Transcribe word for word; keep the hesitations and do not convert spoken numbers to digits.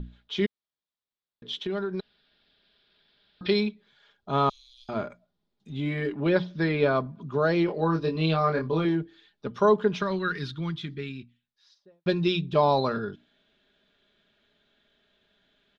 two hundred p. Uh, you with the uh, gray or the neon and blue. The Pro controller is going to be seventy dollars.